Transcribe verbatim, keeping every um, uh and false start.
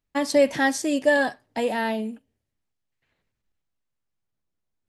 啊，所以它是一个 A I。